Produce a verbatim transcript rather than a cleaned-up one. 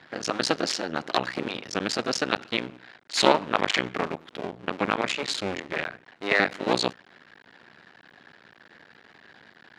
zamyslete se nad alchymií, zamyslete se nad tím, co na vašem produktu nebo na vaší službě je v uvozovkách